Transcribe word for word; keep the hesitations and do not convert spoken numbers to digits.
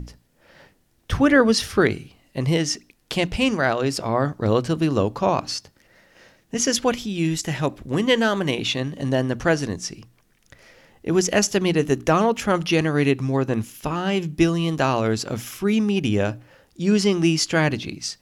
Twitter was free, and his campaign rallies are relatively low cost. This is what he used to help win a nomination and then the presidency. It was estimated that Donald Trump generated more than five billion dollars of free media using these strategies.